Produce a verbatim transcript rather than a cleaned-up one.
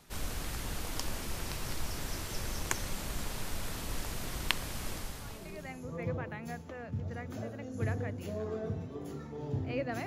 දැන් ගෲප් එක පටන් ගත්ත විතරක් නෙවෙයි ගොඩක් අඩියි. ඒක තමයි